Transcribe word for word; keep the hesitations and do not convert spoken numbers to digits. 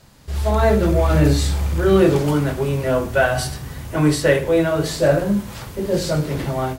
Five to one is really the one that we know best. And we say, well, you know, the seven, it does something kind of like